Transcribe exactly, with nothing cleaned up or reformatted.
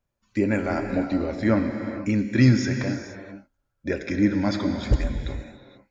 tiene la motivación intrínseca de adquirir más conocimiento.